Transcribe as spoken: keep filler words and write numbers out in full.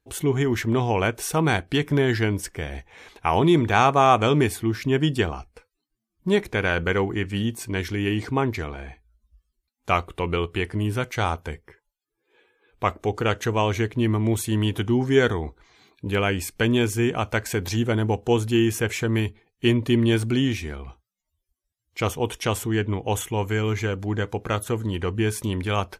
obsluhy už mnoho let samé pěkné ženské a on jim dává velmi slušně vydělat. Některé berou i víc, nežli jejich manželé. Tak to byl pěkný začátek. Pak pokračoval, že k nim musí mít důvěru, dělají s penězi a tak se dříve nebo později se všemi intimně zblížil. Čas od času jednu oslovil, že bude po pracovní době s ním dělat